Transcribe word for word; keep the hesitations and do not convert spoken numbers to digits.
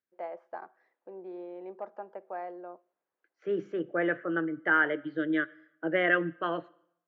testa, quindi l'importante è quello. Sì, sì, quello è fondamentale, bisogna avere un po'